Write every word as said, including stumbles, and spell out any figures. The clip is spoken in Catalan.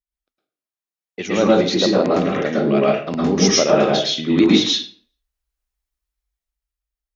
És un edifici de planta rectangular amb murs paredats lluïts.